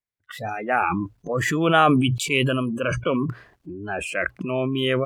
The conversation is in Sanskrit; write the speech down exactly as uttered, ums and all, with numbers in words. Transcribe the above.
कक्षायां पशूनां विच्छेदनं द्रष्टुं न शक्नोम्येव।